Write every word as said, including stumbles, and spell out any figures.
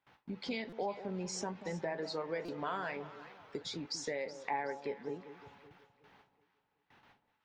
"You can't offer me something that is already mine," the chief said arrogantly.